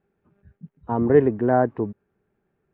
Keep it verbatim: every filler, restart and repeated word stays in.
I'm really glad to